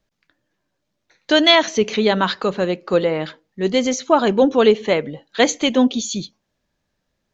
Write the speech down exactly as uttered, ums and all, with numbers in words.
Tonnerre! s'écria Marcof avec colère, le désespoir est bon pour les faibles, restez donc ici.